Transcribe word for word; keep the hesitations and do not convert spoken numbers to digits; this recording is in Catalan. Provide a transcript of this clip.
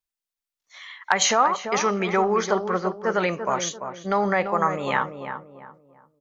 Això és un millor ús del producte de l'impost, no una economia.